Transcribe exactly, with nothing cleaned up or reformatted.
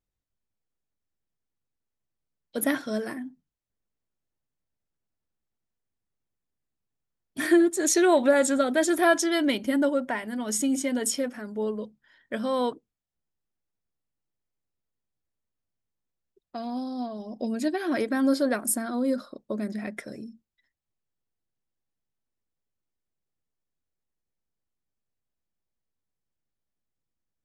我在荷兰。这其实我不太知道，但是他这边每天都会摆那种新鲜的切盘菠萝，然后哦，我们这边好像一般都是两三欧一盒，我感觉还可以。